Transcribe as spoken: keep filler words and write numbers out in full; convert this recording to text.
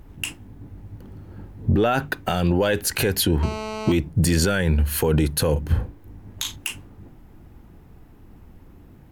Black and white kettle with design for the top.